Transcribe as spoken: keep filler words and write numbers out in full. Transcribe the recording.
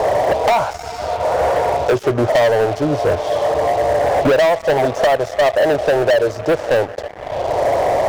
to us, they should be following Jesus. Yet often we try to stop anything that is different